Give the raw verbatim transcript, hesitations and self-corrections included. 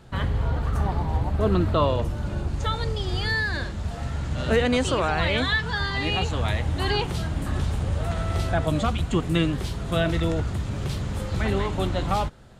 ต้นมันโตชอบวันนี้อ่ะเอ้ยอันนี้สวยอันนี้ก็สวยดูดิแต่ผมชอบอีกจุดหนึ่งเฟิร์นไปดูไม่รู้ว่าคุณจะชอบ